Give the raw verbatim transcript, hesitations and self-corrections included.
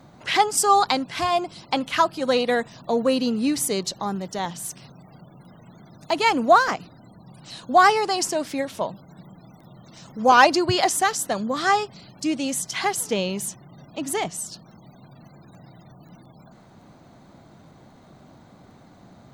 Pencil and pen and calculator awaiting usage on the desk. Again, why? Why are they so fearful? Why do we assess them? Why do these test days exist?